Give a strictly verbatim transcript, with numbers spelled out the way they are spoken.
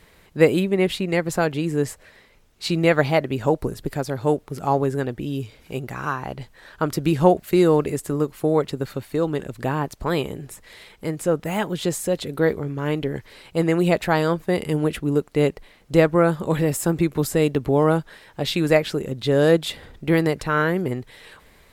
that even if she never saw Jesus, she never had to be hopeless because her hope was always going to be in God. Um, to be hope-filled is to look forward to the fulfillment of God's plans. And so that was just such a great reminder. And then we had Triumphant, in which we looked at Deborah, or as some people say, Deborah. Uh, she was actually a judge during that time. And